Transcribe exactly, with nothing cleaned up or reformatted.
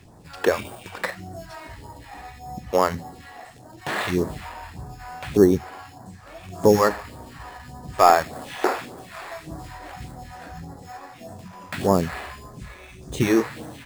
Go. Okay. One, two, three, four, five. One, two,